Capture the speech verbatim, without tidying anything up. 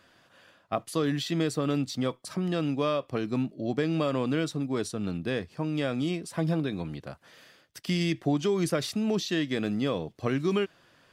앞서 일 심에서는 징역 삼 년과 벌금 오백만 원을 선고했었는데 형량이 상향된 겁니다. 특히 보조의사 신모 씨에게는요, 벌금을